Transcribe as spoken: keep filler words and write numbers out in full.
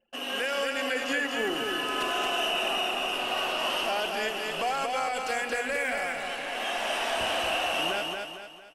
Leo nimejibu ati baba ataendelea